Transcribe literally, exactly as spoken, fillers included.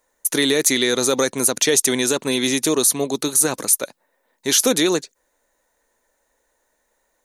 Стрелять или разобрать на запчасти внезапные визитеры смогут их запросто. И что делать?